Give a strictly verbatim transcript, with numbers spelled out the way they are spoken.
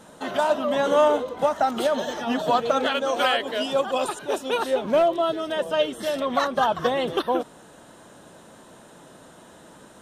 Obrigado, menor. Bota mesmo. E bota no meu rabo que eu gosto de ficar. Não, mano, nessa aí você não manda bem.